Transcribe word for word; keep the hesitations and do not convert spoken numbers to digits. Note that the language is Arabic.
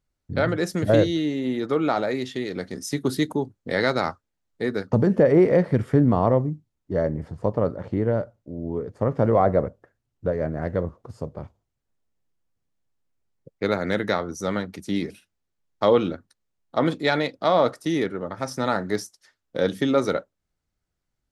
اعمل اسم مش فيه عارف. يدل على اي شيء، لكن سيكو سيكو يا جدع، ايه ده؟ طب انت ايه اخر فيلم عربي يعني في الفترة الأخيرة واتفرجت عليه وعجبك؟ ده يعني عجبك القصة بتاعته؟ كده هنرجع بالزمن كتير. هقول لك. اه مش يعني اه كتير، انا حاسس ان انا عجزت. الفيل الازرق.